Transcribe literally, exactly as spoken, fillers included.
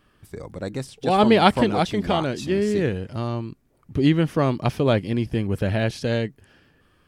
feel. But I guess just well, from, I mean, I can, I can kind of, yeah, yeah. Um, but even from, I feel like anything with a hashtag,